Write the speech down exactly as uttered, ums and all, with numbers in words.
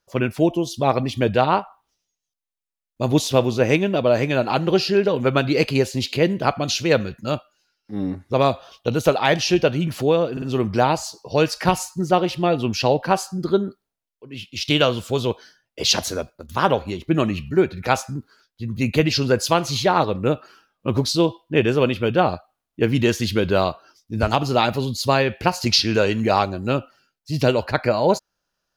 von den Fotos waren nicht mehr da. Man wusste zwar, wo sie hängen, aber da hängen dann andere Schilder. Und wenn man die Ecke jetzt nicht kennt, hat man es schwer mit, ne? Mhm. Aber dann ist dann ein Schild, das hing vorher in so einem Glasholzkasten, sag ich mal, so einem Schaukasten drin. Und ich, ich stehe da so vor so, ey Schatze, das, das war doch hier, ich bin doch nicht blöd. Den Kasten, den, den kenne ich schon seit zwanzig Jahren, ne? Und dann guckst du so, nee, der ist aber nicht mehr da. Ja, wie, der ist nicht mehr da? Und dann haben sie da einfach so zwei Plastikschilder hingehangen, ne? Sieht halt auch kacke aus.